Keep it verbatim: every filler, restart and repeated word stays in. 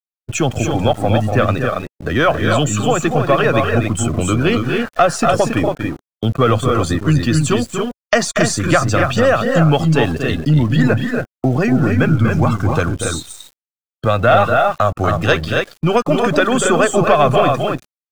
anthropomorphes en Méditerranée. D'ailleurs, ils ont souvent été comparés avec beaucoup de second degré à C trois P O. On peut alors se poser une question, est-ce que ces gardiens pierres, immortels et immobiles, auraient eu le même devoir que Talos? Pindare, un poète grec, nous raconte que Talos aurait auparavant été